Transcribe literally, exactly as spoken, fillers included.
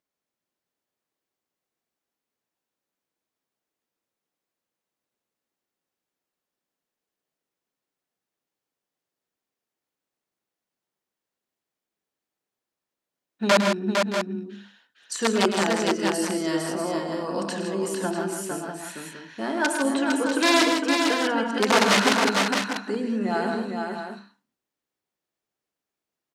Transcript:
Hı hı, hı hı. Sürmeyi tercih ediyorsun yani. O o oturmayı istemezsin. Yani aslında otur oturarak gitmek daha rahat geliyor. Değil mi ya?